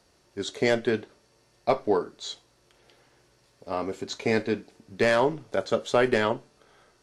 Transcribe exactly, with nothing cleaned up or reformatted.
is canted upwards. Um, if it's canted down, that's upside down.